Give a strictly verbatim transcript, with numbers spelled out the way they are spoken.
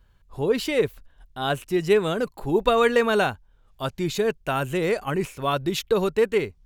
होय शेफ, आजचे जेवण खूप आवडले मला. अतिशय ताजे आणि स्वादिष्ट होते ते.